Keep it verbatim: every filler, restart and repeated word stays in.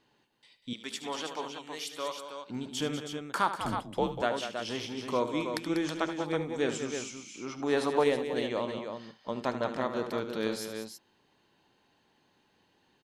I być może powinieneś to niczym katu oddać rzeźnikowi, który, że tak powiem, wiesz, już, już mu jest obojętny i on, on tak naprawdę to, to jest